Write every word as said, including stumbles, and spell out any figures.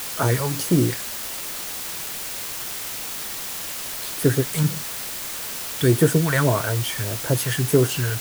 I O T， 就是 in 对，就是物联网安全，它其实就是